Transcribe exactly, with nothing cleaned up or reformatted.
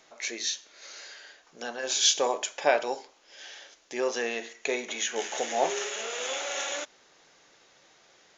batteries. And then as I start to pedal, the other gauges will come on.